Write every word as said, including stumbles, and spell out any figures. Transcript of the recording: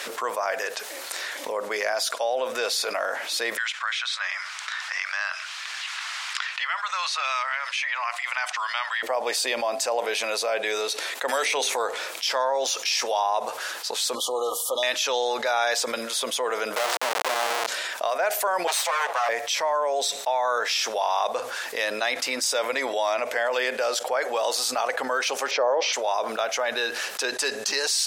to provide it. Lord, we ask all of this in our Savior's precious name. Amen. Do you remember those, uh, I'm sure you don't have, even have to remember, you probably see them on television as I do, those commercials for Charles Schwab, so some sort of financial guy, some some sort of investment firm. Uh, that firm was started by Charles R. Schwab in nineteen seventy-one. Apparently it does quite well. This is not a commercial for Charles Schwab. I'm not trying to, to, to diss